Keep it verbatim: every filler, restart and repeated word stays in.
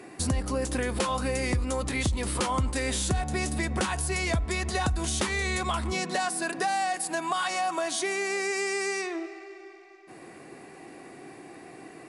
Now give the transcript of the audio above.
Зникли тривоги і внутрішні фронти. Шепіт, вібрація, бід для душі, магніт для сердець, немає межі.